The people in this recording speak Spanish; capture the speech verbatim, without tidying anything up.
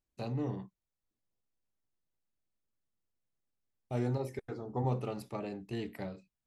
Ah, no. Hay unas que son como transparenticas.